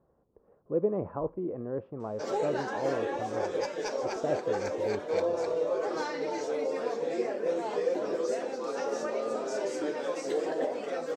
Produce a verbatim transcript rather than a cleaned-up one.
Living a healthy and nourishing life doesn't always come easy, especially in today's world.